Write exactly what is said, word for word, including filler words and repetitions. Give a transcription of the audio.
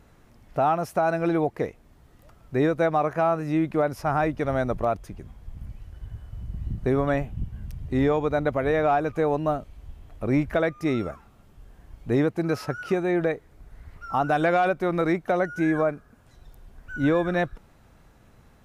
താണസ്ഥാനങ്ങളിലുമൊക്കെ ദൈവത്തെ മറക്കാതെ ജീവിക്കുവാൻ സഹായിക്കണമെന്ന് പ്രാർത്ഥിക്കുന്നു. ദൈവമേ, ഇയ്യോബ് തൻ്റെ പഴയ കാലത്തെ ഒന്ന് റീകളക്റ്റ് ചെയ്യുവാൻ, ദൈവത്തിൻ്റെ സഖ്യതയുടെ ആ നല്ല കാലത്തെ ഒന്ന് റീകളക്റ്റ് ചെയ്യുവാൻ ഇയ്യോബിനെ